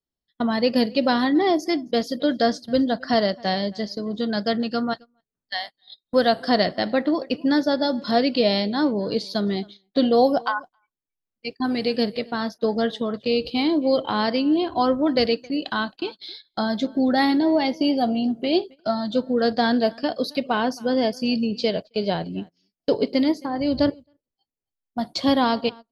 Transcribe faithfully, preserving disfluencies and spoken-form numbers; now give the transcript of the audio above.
हमारे घर के बाहर ना ऐसे वैसे तो डस्टबिन रखा रहता है, जैसे वो जो नगर निगम वाला होता है वो रखा रहता है, बट वो इतना ज्यादा भर गया है ना वो इस समय। तो लोग आ, देखा मेरे घर के पास दो घर छोड़ के एक है, वो आ रही है और वो डायरेक्टली आके अ, जो कूड़ा है ना वो ऐसे ही जमीन पे अ, जो कूड़ादान रखा है उसके पास बस ऐसे ही नीचे रख के जा रही है। तो इतने सारे उधर मच्छर आ गए।